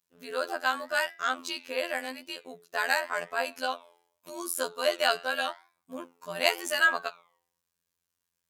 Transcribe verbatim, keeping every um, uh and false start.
विरोधकांमुखार आमची खेळ रणनिती उक्ताडार हाडपा इतलो तूं सकयल देंवतलो म्हूण खरेंच दिसना म्हाका.